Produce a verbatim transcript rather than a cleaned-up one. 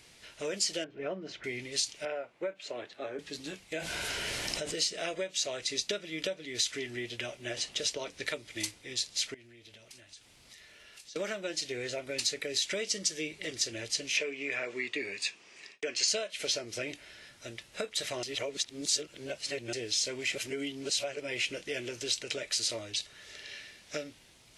Oh, incidentally, on the screen is our website, I hope, isn't it? Yeah. Uh, this, our website is w w w dot screen reader dot net, just like the company is screen reader dot net. So what I'm going to do is I'm going to go straight into the internet and show you how we do it. We're going to search for something and hope to find it. So we shall do the animation at the end of this little exercise. Um,